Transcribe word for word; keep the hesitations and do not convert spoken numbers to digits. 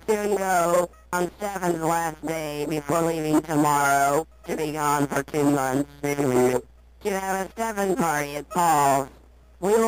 So you know, on Seven's last day before leaving tomorrow to be gone for two months to have a Seven party at Paul's. We will